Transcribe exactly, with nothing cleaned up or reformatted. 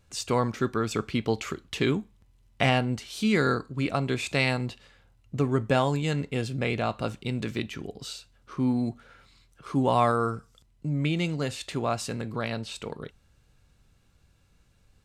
stormtroopers are people tr- too. And here we understand the rebellion is made up of individuals who, who are meaningless to us in the grand story.